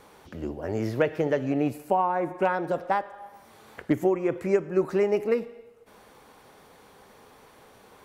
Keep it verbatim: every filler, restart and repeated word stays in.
blue. And he's reckoned that you need five grams of that before you appear blue clinically.